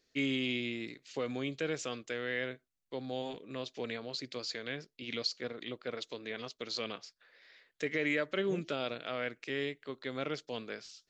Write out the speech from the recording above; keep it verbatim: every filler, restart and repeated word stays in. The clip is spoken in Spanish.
Y fue muy interesante ver cómo nos poníamos situaciones y los que, lo que respondían las personas. Te quería Ujú. preguntar, a ver qué, co- qué me respondes.